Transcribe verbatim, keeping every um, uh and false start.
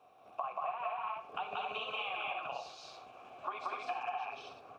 By that, I mean animals. Research.